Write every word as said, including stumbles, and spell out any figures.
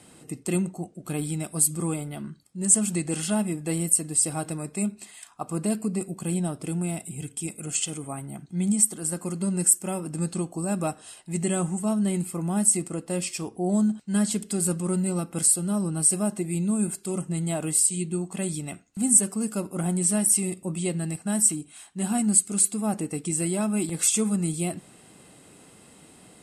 підтримку України озброєнням. Не завжди державі вдається досягати мети, а подекуди Україна отримує гіркі розчарування. Міністр закордонних справ Дмитро Кулеба відреагував на інформацію про те, що ООН начебто заборонила персоналу називати війною вторгнення Росії до України. Він закликав Організацію Об'єднаних Націй негайно спростувати такі заяви, якщо вони є